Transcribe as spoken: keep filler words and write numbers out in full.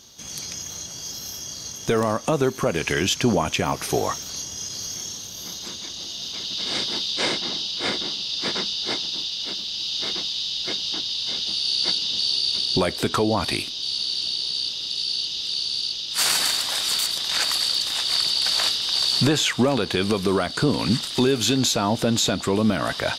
There are other predators to watch out for. Like the coati. This relative of the raccoon lives in South and Central America.